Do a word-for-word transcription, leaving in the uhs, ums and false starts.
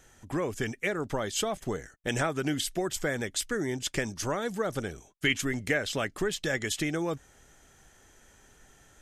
growth in enterprise software, and how the new sports fan experience can drive revenue. Featuring guests like Chris D'Agostino of